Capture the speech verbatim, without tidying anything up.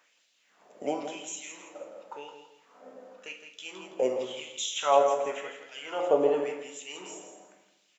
Linky Cole Tekin, and Hugh Charles Clifford. Are you not familiar with these names?